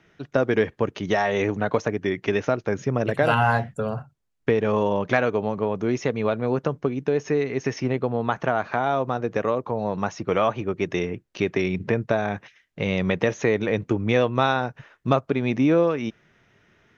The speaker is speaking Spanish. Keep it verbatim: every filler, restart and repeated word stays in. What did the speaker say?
salta, pero es porque ya es una cosa que te, que te salta encima de la cara. Exacto. Pero claro, como, como tú dices, a mí igual me gusta un poquito ese, ese cine como más trabajado, más de terror, como más psicológico, que te, que te intenta eh, meterse en, en tus miedos más, más primitivos